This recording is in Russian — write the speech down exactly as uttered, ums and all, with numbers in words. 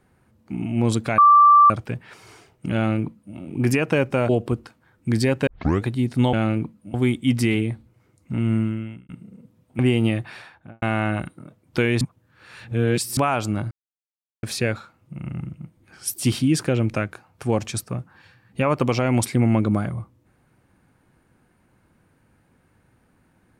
музыкальные концерты. Где-то это опыт, где-то какие-то новые идеи, веяния. То есть важно всех стихий, скажем так, творчества. Я вот обожаю Муслима Магомаева.